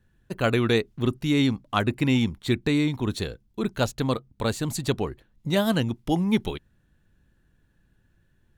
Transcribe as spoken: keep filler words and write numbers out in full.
കടയുടെ വൃത്തിയെയും അടുക്കിനെയും ചിട്ടയെയും കുറിച്ച് ഒരു കസ്റ്റമർ പ്രശംസിച്ചപ്പോൾ ഞാനങ്ങ് പൊങ്ങിപ്പോയി.